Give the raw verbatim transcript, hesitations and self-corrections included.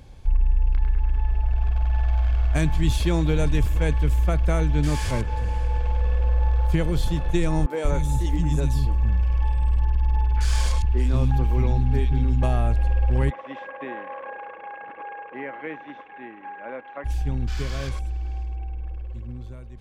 Intuition de la défaite fatale de notre être. Férocité envers la civilisation. Et notre volonté de nous battre pour exister et résister à l'attraction terrestre qui nous a